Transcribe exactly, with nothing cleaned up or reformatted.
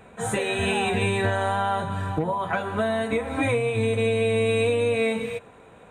سيدنا محمد